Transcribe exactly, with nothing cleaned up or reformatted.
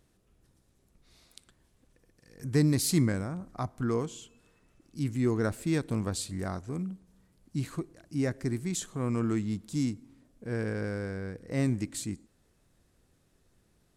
δεν είναι σήμερα, απλώς η βιογραφία των βασιλιάδων, η, η ακριβής χρονολογική ε, ένδειξη